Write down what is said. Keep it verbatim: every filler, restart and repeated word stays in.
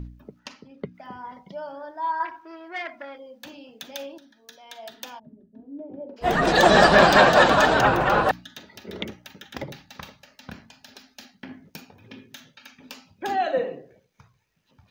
चिट्टा चोला सिवे दर्जी नहीं भूले